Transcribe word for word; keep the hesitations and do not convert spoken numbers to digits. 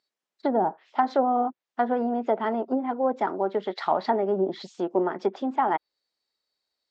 是的，他说他说因为在他那因为他跟我讲过就是潮汕的一个饮食习惯嘛，就听下来